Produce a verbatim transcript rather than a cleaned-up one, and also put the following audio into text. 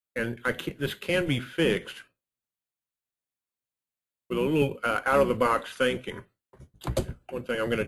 and I can't, this can be fixed with a little uh, out-of-the-box thinking. One thing I'm going to